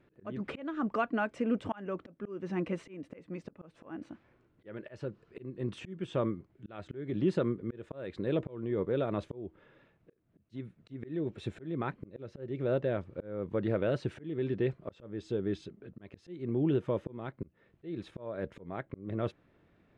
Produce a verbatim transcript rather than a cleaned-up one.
Og du kender ham godt nok til, du tror, han lugter blod, hvis han kan se en statsministerpost foran sig? Jamen altså, en, en type som Lars Løkke, ligesom Mette Frederiksen, eller Poul Nyrup, eller Anders Fogh, de, de vil jo selvfølgelig magten, ellers havde de ikke været der, øh, hvor de har været. Selvfølgelig vil de det. Og så hvis, hvis man kan se en mulighed for at få magten, dels for at få magten, men også